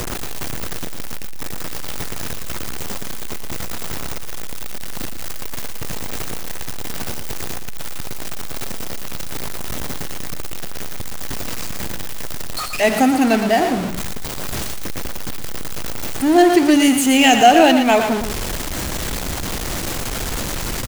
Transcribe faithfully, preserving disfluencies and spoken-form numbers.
É, como que é o nome dela? Ah, que bonitinho, adoro o animal com...